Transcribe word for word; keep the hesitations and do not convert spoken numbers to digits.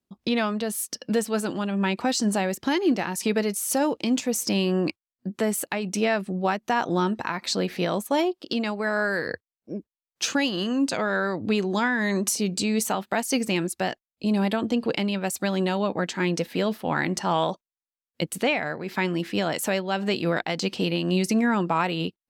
you know, I'm just, this wasn't one of my questions I was planning to ask you, but it's so interesting, this idea of what that lump actually feels like. You know, we're trained or we learn to do self-breast exams, but, you know, I don't think any of us really know what we're trying to feel for until it's there. We finally feel it. So I love that you were educating, using your own body